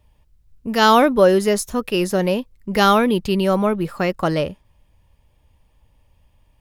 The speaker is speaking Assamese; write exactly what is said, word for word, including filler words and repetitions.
গাঁৱৰ বয়োজ্যেষ্ঠ কেইজনে গাঁৱৰ নীতি নিয়মৰ বিষয়ে কলে